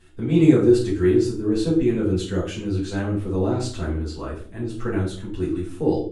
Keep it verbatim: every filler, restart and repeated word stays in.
The meaning of this decree is that the recipient of instruction is examined for the last time in his life and is pronounced completely full.